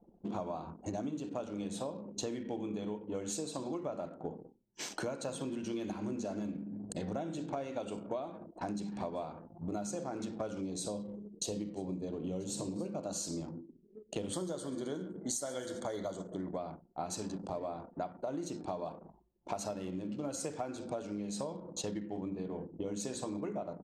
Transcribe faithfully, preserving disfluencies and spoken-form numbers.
지파와 베냐민 지파 중에서 제비 뽑은 대로 열세 성읍을 받았고 그앗 자손들 중에 남은 자는 에브라임 지파의 가족과 단지파와 므낫세 반지파 중에서 제비 뽑은 대로 열 성읍을 받았으며 게르손 자손들은 이사갈 지파의 가족들과 아셀 지파와 납달리 지파와 바산에 있는 므낫세 반지파 중에서 제비 뽑은 대로 열세 성읍을 받았고